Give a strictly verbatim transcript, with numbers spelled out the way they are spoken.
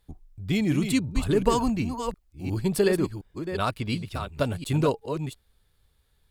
దీని రుచి భలే బాగుంది. ఊహించలేదు నాకిది ఎంత నచ్చిందో.